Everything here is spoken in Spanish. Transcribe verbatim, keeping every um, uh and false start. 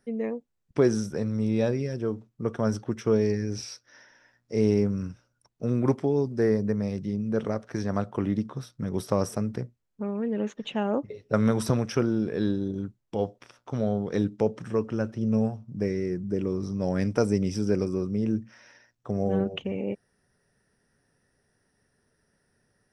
Y no. Pues en mi día a día yo lo que más escucho es em, un grupo de, de Medellín de rap que se llama Alcolíricos, me gusta bastante. No, no lo he escuchado. Eh, También me gusta mucho el, el pop, como el pop rock latino de, de los noventas, de inicios de los dos mil, como Ok.